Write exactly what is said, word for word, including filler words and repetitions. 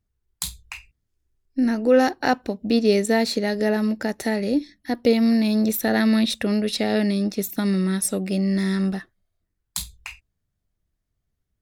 Nagula apple bbiri eza kiragala mu katale, apple emu ne ngisalamu ekitundu kyayo ne ngissa mu maaso g'ennamba.